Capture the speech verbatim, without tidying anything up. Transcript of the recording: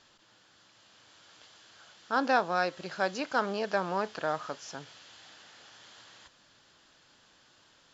а давай приходи ко мне домой трахаться